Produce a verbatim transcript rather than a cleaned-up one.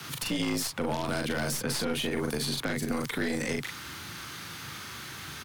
tease the wallet address associated with a suspected North Korean A P